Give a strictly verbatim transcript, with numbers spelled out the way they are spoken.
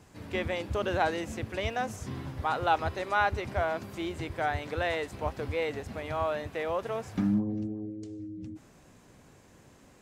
Que vem todas as disciplinas, la matemática, física, inglés, portugués, espanhol, entre outros.